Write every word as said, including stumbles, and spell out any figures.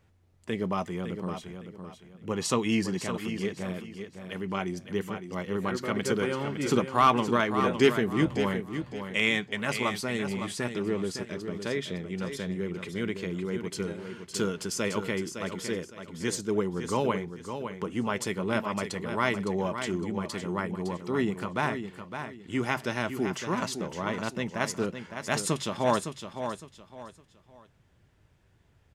think about the other person. But it's so easy to kind of forget that everybody's different, right? Everybody's coming to the to the problem, right, with a different viewpoint. And and that's what I'm saying. When you set the realistic expectation, you know what I'm saying, you're able to communicate, you're able to to to say, okay, like you said, this is the way we're going, but you might take a left, I might take a right and go up two, you might take a right and go up three and come back. You have to have full trust though, right? And I think that's the that's such a hard